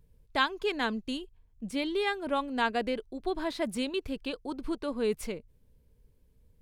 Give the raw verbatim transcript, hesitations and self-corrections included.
টাংকি নামটি জেলিয়াংরং নাগাদের উপভাষা জেমি থেকে উদ্ভূত হয়েছে।